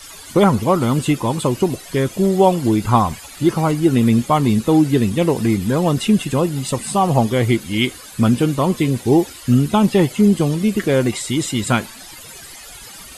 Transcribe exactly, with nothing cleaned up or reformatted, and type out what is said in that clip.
舉行咗兩次廣受矚目嘅孤汪會談，以及喺二零零八年到二零一六年兩岸簽署咗二十三項嘅協議。民進黨政府唔單止係尊重呢啲嘅歷史事實。